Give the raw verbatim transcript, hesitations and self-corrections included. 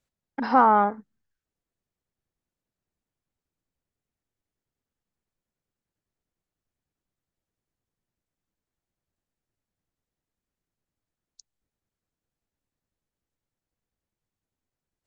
हाँ।